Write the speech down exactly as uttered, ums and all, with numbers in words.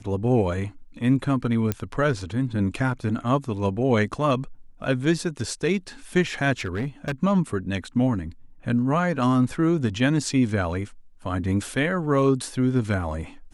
Laboy, in company with the president and captain of the Laboy Club, I visit the state fish hatchery at Mumford next morning and ride on through the Genesee Valley, finding fair roads through the valley.